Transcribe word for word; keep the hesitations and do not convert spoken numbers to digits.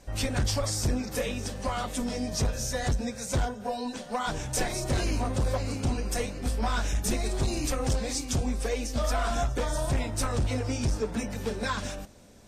Can I trust in these days of crime? Too many jealous ass niggas out roam the grind. Tax that motherfuckers wanna take what's mine. Niggas turn this to evade some time. Best friend turn enemies, the blink of an eye.